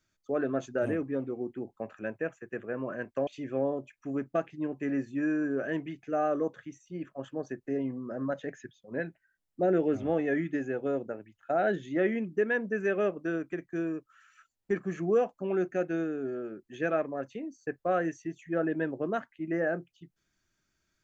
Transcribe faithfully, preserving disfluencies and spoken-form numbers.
soit le match d'aller ouais. ou bien de retour contre l'Inter, c'était vraiment intense, vivant, tu ne pouvais pas clignoter les yeux, un but là, l'autre ici, franchement, c'était une, un match exceptionnel. Malheureusement, ouais. il y a eu des erreurs d'arbitrage, il y a eu des, même des erreurs de quelques, quelques joueurs, comme le cas de Gérard Martins, c'est pas, si tu as les mêmes remarques, il est un petit